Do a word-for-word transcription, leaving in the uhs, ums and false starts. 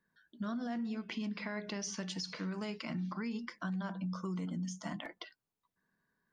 Non-Latin European characters such as Cyrillic and Greek are not included in the standard.